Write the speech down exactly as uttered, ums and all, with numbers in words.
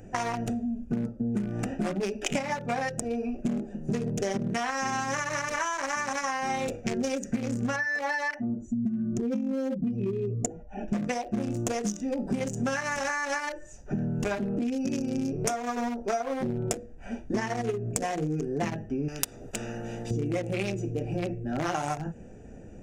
And it carried me through the night. And this Christmas will be a very special Christmas for me. Oh, oh. La-do, la-do, la-do. Shake that hand, shake that hand, nah.